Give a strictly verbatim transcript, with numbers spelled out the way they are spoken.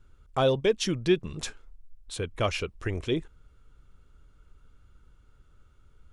"I'll bet you didn't," said Cushat Prinkly.